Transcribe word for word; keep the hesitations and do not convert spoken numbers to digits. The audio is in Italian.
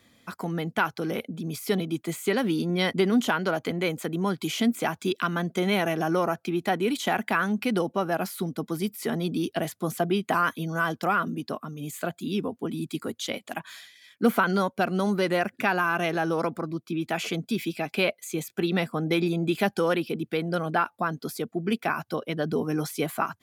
Ha commentato le dimissioni di Tessier-Lavigne denunciando la tendenza di molti scienziati a mantenere la loro attività di ricerca anche dopo aver assunto posizioni di responsabilità in un altro ambito, amministrativo, politico, eccetera. Lo fanno per non veder calare la loro produttività scientifica, che si esprime con degli indicatori che dipendono da quanto si è pubblicato e da dove lo si è fatto.